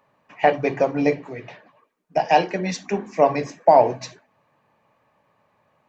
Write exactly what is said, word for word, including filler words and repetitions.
had become liquid. The alchemist took from his pouch